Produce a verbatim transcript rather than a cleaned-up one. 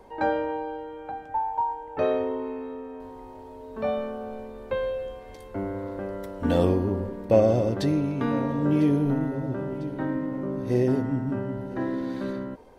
Nobody knew him,